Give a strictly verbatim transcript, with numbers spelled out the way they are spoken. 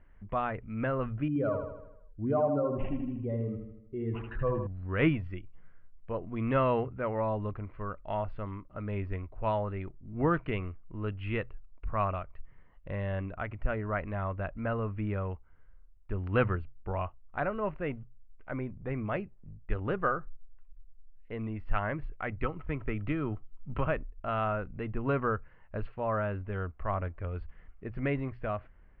by Melavio. We all know the C B D game is crazy, but we know that we're all looking for awesome, amazing, quality, working, legit product. And I can tell you right now that Melavio delivers, brah. I don't know if they, I mean, they might deliver in these times. I don't think they do, but uh, they deliver as far as their product goes. It's amazing stuff.